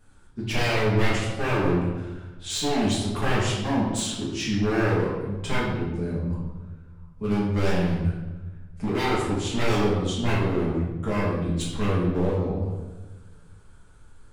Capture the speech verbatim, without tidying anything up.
The child rushed forward, seized the coarse boots which she wore, and tugged at them, but in vain. The awful smell of the smuggler guarded its prey well.